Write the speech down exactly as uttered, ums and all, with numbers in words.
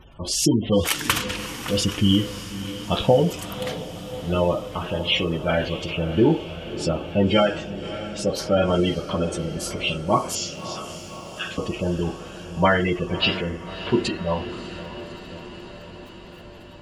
a simple recipe at home. Now I can show you guys what you can do. So enjoy it, subscribe and leave a comment in the description box. What you can do, marinate the chicken, put it down,